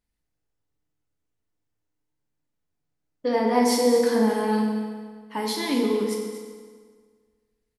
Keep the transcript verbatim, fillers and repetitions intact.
对，但是可能还是有